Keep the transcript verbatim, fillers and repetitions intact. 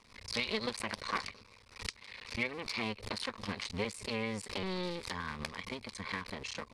So it looks like a pie. You're going to take a circle punch. This is a, um, I think it's a half inch circle